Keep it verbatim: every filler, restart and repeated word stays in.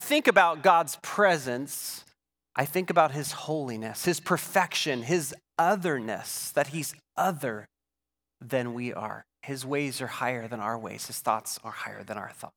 think about God's presence, I think about his holiness, his perfection, his otherness, that he's other than we are. His ways are higher than our ways. His thoughts are higher than our thoughts.